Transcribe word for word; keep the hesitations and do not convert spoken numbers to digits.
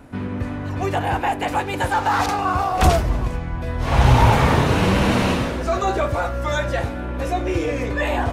Uite, ne amestești, mai bine să faci! Să nu te-o fac, face! Să mie!